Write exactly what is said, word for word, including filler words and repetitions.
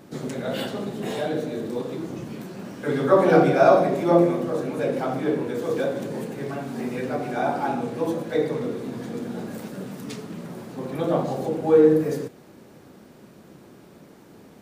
sociales y de todo tipo. Pero yo creo que la mirada objetiva que nosotros hacemos del cambio de proceso social tenemos que mantener la mirada a los dos aspectos de la construcción de la vida. Porque uno tampoco puede